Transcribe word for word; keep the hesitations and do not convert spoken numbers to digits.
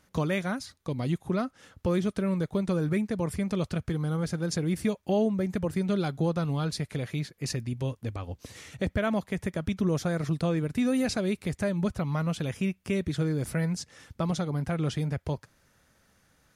colegas, con mayúscula, podéis obtener un descuento del veinte por ciento en los tres primeros meses del servicio o un veinte por ciento en la cuota anual si es que elegís ese tipo de pago. Esperamos que este capítulo os haya resultado divertido y ya sabéis que está en vuestras manos elegir qué episodio de Friends vamos a comentar en los siguientes podcasts.